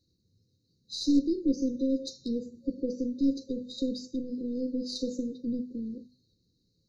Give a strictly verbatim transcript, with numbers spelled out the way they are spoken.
Shooting percentage is the percentage of shots in a drive which result in a goal.